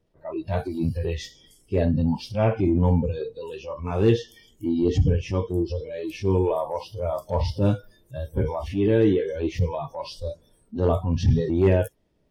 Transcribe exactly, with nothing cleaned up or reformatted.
la qualitat i l'interès que han demostrat i el nombre de les jornades, i és per això que us agraeixo la vostra aposta per la Fira i agraeixo l'aposta de la Conselleria.